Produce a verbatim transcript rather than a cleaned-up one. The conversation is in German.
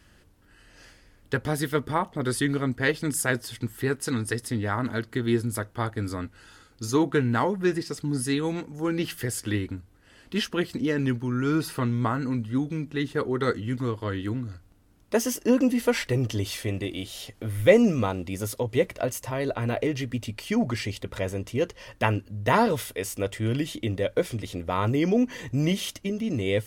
Der passive Partner des jüngeren Pärchens sei zwischen vierzehn und sechzehn Jahren alt gewesen, sagt Parkinson. So genau will sich das Museum wohl nicht festlegen. Die sprechen eher nebulös von Mann und Jugendlicher oder jüngerer Junge. Das ist irgendwie verständlich, finde ich. Wenn man dieses Objekt als Teil einer L G B T Q-Geschichte präsentiert, dann darf es natürlich in der öffentlichen Wahrnehmung nicht in die Nähe